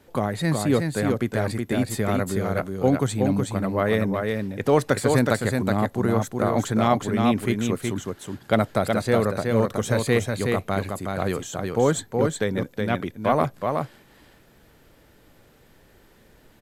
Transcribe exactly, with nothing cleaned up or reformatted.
Jokaisen sijoittajan pitää sitten itse arvioida, onko siinä onko mukana vai ennen. Vai ennen. Että ostatko sen takia, kun naapuri ostaa, onko se naapuri niin fiksu, että sun kannattaa sitä seurata, ja ootko sä se, joka pääset siitä ajoissa pois, jottei ne näpit pala.